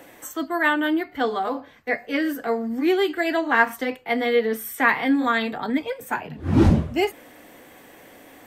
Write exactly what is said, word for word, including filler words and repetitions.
Slip around on your pillow. There is a really great elastic, and then it is satin lined on the inside. This